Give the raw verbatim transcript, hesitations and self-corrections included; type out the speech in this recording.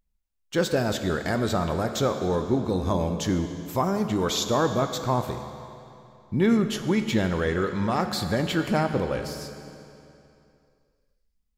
Just ask your Amazon Alexa or Google Home to find your Starbucks coffee. New tweet generator mocks venture capitalists.